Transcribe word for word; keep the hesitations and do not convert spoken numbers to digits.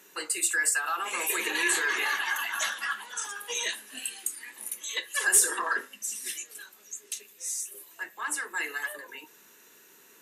Too stressed out. I don't know if we can use her again. Bless her heart. Like, why is everybody laughing at me?